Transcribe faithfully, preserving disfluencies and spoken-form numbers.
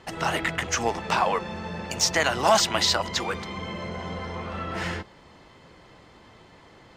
I thought I could control the power. Instead, I lost myself to it.